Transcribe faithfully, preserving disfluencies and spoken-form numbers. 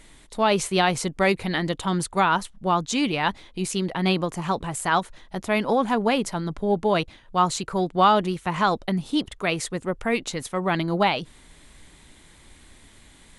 Twice the ice had broken under Tom's grasp, while Julia, who seemed unable to help herself, had thrown all her weight on the poor boy, while she called wildly for help and heaped Grace with reproaches for running away.